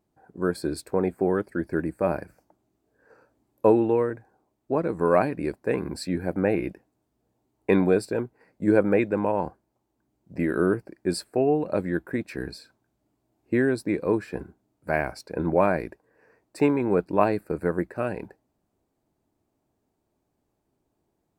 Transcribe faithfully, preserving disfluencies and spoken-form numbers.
verses twenty-four through thirty-five. O Lord, what a variety of things you have made! In wisdom you have made them all. The earth is full of your creatures. Here is the ocean, vast and wide, teeming with life of every kind.